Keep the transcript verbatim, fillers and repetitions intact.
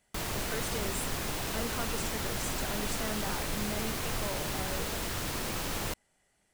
The first is unconscious triggers, to understand that many people are